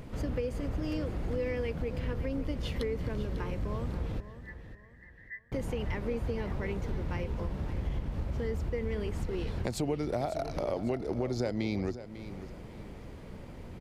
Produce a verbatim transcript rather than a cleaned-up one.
So basically, we're like recovering the truth from the Bible to saying everything according to the Bible. So it's been really sweet. And so what, is, uh, what, what does that mean?